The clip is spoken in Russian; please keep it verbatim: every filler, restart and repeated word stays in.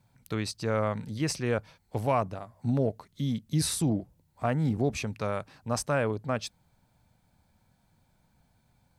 То есть если ВАДА, МОК и ИСУ, они, в общем-то, настаивают на